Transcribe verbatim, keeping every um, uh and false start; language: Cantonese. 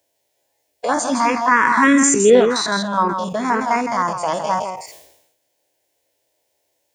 有時喺八鄉市聯信路見到有雞蛋仔嘅